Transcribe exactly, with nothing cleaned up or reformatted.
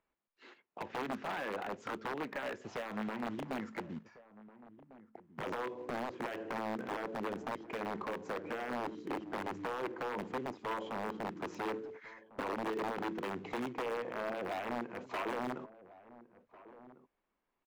Auf jeden Fall. Als Rhetoriker ist es ja mein Lieblingsgebiet. Also, man muss vielleicht den Leuten, die uns nicht kennen, kurz erklären. Ich, ich bin Historiker und Friedensforscher. Mich interessiert, warum wir immer wieder in Kriege äh, reinfallen.